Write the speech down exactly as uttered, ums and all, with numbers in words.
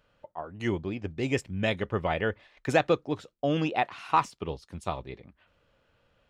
arguably the biggest mega provider, because that book looks only at hospitals consolidating.